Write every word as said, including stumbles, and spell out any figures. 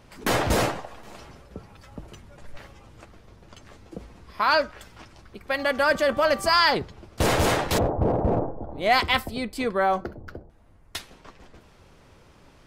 Halt! Ich bin der deutsche Polizei! Yeah, F you too, bro.